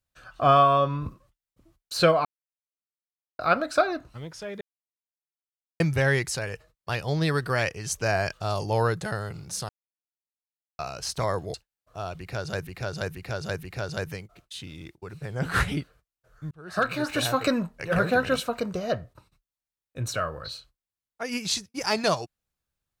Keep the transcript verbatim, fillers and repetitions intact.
Um, so I, I'm excited. I'm excited. I'm very excited. My only regret is that uh, Laura Dern signed uh, Star Wars uh, because I because I because I because I think she would have been a great person. Her character's fucking. A, a her character's fucking dead in Star Wars. Uh, she, yeah, I know.